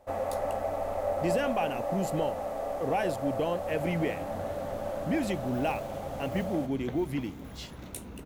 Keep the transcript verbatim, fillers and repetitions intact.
December na cruise month, rice go done everywhere, music go loud and people go dey go village.